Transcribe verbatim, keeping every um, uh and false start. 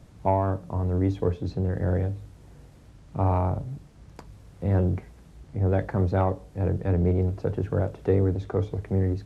are on the resources in their areas. Uh, and you know, that comes out at a, at a meeting such as we're at today, where this Coastal Communities